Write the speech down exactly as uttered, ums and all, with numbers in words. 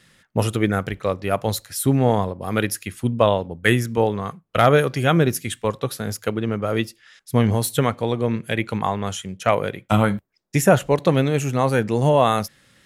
Môže to byť napríklad japonské sumo, alebo americký futbal, alebo bejsbol. No a práve o tých amerických športoch sa dneska budeme baviť s mojím hosťom a kolegom Erikom Almášim. Čau, Erik. Ahoj. Ty sa športom venuješ už naozaj dlho a